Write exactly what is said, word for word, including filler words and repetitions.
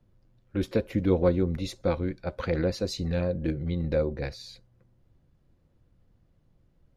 Le statut de royaume disparut après l'assassinat de Mindaugas.